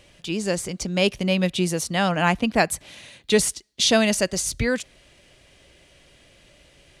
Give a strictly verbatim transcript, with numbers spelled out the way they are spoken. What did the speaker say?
Jesus and to make the name of Jesus known. And I think that's just showing us that the spiritual